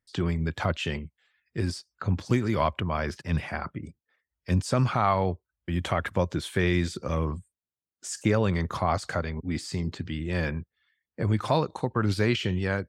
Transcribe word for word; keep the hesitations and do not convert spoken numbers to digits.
doing the touching is completely optimized and happy. And somehow you talked about this phase of scaling and cost cutting we seem to be in, and we call it corporatization, yet